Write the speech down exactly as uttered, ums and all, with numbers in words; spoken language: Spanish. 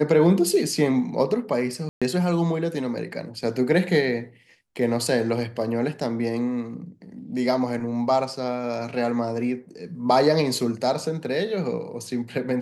Me pregunto si, si en otros países eso es algo muy latinoamericano. O sea, ¿tú crees que, que, no sé, los españoles también, digamos, en un Barça, Real Madrid, eh, vayan a insultarse entre ellos o, o simplemente